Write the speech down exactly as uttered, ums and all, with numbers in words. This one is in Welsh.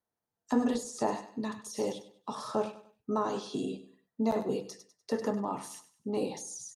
Ymrydau natur ochr mae hi newid dy gymorth nes.